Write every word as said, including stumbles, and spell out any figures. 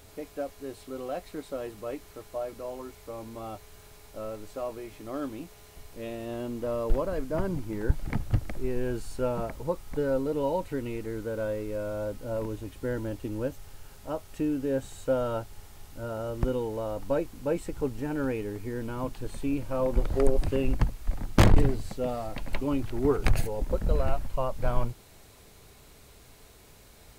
picked up this little exercise bike for five dollars from uh, uh, the Salvation Army, and uh, what I've done here is uh, hooked the little alternator that I uh, uh, was experimenting with up to this uh, uh, little uh, bike bicycle generator here now to see how the whole thing is uh, going to work. So I'll put the laptop down